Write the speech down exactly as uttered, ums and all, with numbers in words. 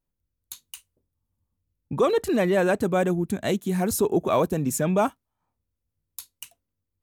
Gwamnatin Najeriya za ta ba da hutun aiki har sau uku a watan Disamba?